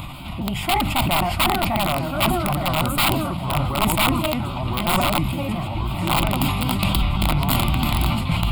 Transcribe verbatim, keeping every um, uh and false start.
Be sure to check out our other channels listed on our website, website,